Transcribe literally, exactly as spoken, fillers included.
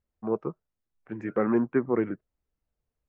motos, principalmente por el